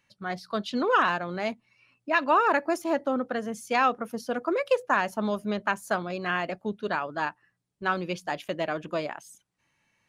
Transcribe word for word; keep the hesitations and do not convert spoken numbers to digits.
mas continuaram, né? E agora, com esse retorno presencial, professora, como é que está essa movimentação aí na área cultural da, na Universidade Federal de Goiás?